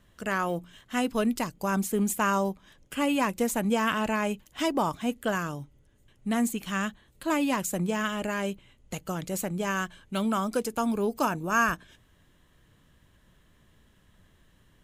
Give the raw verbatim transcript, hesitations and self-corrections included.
เราให้พ้นจากความซึมเศร้าใครอยากจะสัญญาอะไรให้บอกให้กล่าวนั่นสิคะใครอยากสัญญาอะไรแต่ก่อนจะสัญญาน้องๆก็จะต้องรู้ก่อนว่า